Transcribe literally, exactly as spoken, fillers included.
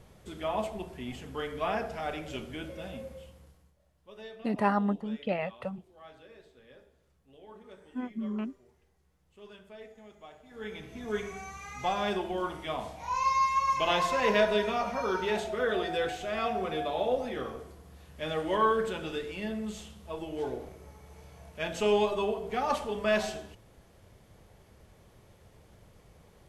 The gospel of peace and bring glad tidings of good things. Ele estava muito inquieto. Uhum. So then faith cometh by hearing, and hearing by the word of God. But I say, have they not heard? Yes, verily, their sound went into all the earth, and their words unto the ends of the world. And so the gospel message